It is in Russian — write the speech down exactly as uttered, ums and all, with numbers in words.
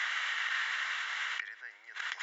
Передай нет.